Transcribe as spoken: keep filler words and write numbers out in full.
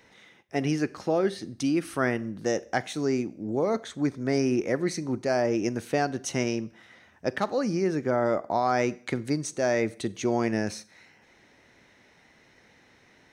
And he's a close, dear friend that actually works with me every single day in the founder team. A couple of years ago, I convinced Dave to join us.